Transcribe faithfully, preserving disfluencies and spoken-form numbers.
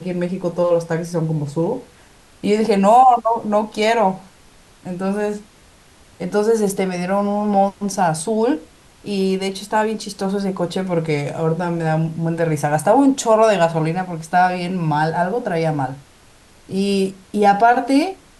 aquí en México todos los taxis son como sub. Y yo dije, no, no, no quiero. Entonces, entonces este, me dieron un Monza azul y de hecho estaba bien chistoso ese coche porque ahorita me da un buen de risa. Gastaba un chorro de gasolina porque estaba bien mal, algo traía mal. Y, y aparte...